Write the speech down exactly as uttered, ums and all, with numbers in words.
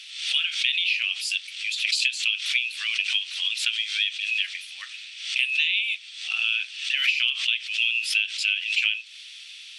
A lot of many shops that used to exist on Queens Road in Hong Kong, some of you may have been there before, and they, uh, they're a shop like the ones that uh, in China.